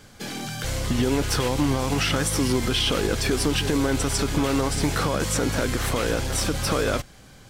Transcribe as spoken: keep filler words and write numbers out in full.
Junge Torben, warum scheißt du so bescheuert? Für so einen Stimmbeinsatz wird man aus dem Callcenter gefeuert. Das wird teuer.